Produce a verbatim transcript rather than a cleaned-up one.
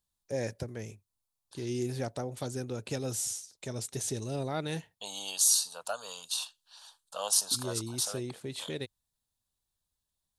É, também. Que aí eles já estavam fazendo aquelas, aquelas tecelã lá, né? Isso, exatamente. Então, assim, os E caras aí isso começaram aí foi diferente.